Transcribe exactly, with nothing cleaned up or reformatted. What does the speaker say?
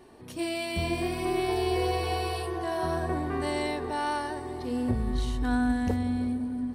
Kingdom, their bodies shine.